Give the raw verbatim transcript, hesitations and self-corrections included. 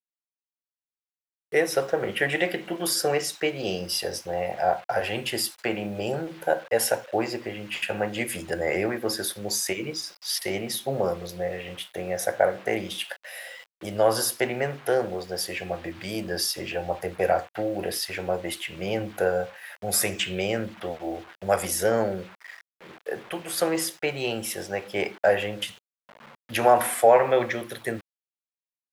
Exatamente. Eu diria que tudo são experiências, né? A, a gente experimenta essa coisa que a gente chama de vida, né? Eu e você somos seres, seres humanos, né? A gente tem essa característica. E nós experimentamos, né? Seja uma bebida, seja uma temperatura, seja uma vestimenta, um sentimento, uma visão. É, tudo são experiências, né? Que a gente, de uma forma ou de outra,